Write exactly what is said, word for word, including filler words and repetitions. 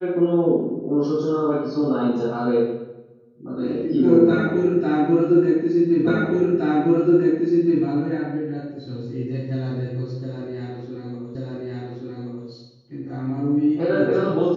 কোনো অনুশোচনা বা কিছু নাই যে আরে মানে এই কি তো বলবো। তারপরে তারপরে তো দেখতেছি তুই তারপরে তারপরে তো দেখতেছি তুই ভালোই আপডেট রাখতেছস, এই যে খেলা দেখোস, খেলা নিয়ে আলোচনা করস, খেলা নিয়ে আলোচনা করস, কিন্তু আমার ওই এটা এটা তো ইচ্ছা বলতে